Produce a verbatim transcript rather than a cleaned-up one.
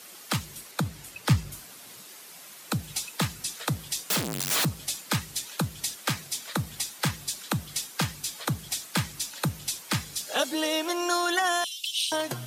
قبل منه لا